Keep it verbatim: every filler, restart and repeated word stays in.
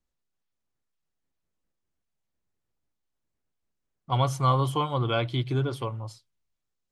Ama sınavda sormadı. Belki ikide de sormaz.